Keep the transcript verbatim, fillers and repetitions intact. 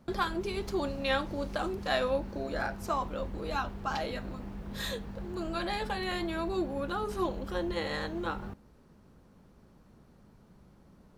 ทั้งที่ทุนเนี้ยกูตั้งใจว่ากูอยากสอบแล้วกูอยากไปอะมึงมึงก็ได้คะแนนเยอะกว่ากูตั้งสองคะแนนอะ